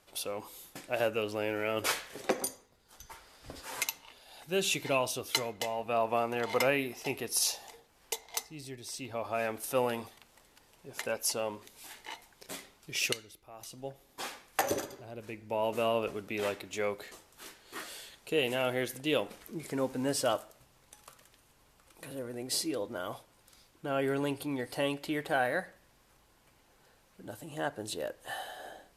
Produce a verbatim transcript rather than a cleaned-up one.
So I had those laying around. This you could also throw a ball valve on there, but I think it's, it's easier to see how high I'm filling if that's um, as short as possible. If I had a big ball valve, it would be like a joke. Okay, now here's the deal. You can open this up because everything's sealed now. Now you're linking your tank to your tire, but nothing happens yet.